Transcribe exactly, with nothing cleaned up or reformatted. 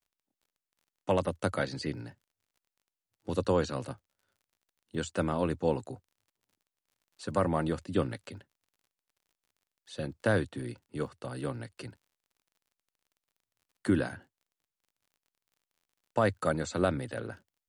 palata takaisin sinne. Mutta toisaalta, jos tämä oli polku, se varmaan johti jonnekin. Sen täytyi johtaa jonnekin. Kylään. Paikkaan, jossa lämmitellä